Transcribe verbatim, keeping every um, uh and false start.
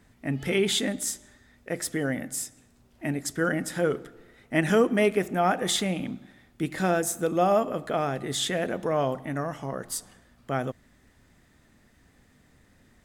And patience, experience. And experience, hope. And hope maketh not ashamed, because the love of God is shed abroad in our hearts by the